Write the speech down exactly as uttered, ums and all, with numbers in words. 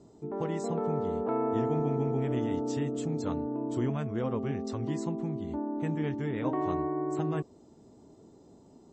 펄이 선풍기 일공공공공 엠에이에이치 충전 조용한 웨어러블 전기 선풍기 핸드헬드 에어컨 삼만